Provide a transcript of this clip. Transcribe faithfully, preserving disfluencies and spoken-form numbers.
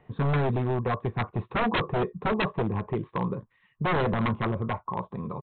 som möjliggjorde att vi faktiskt tog oss till, tog oss till det här tillståndet. Det är det man kallar för backcasting då.